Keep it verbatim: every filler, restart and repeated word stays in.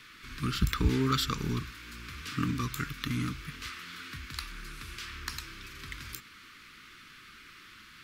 और इसे थोड़ा सा और लंबा करते हैं यहाँ पे।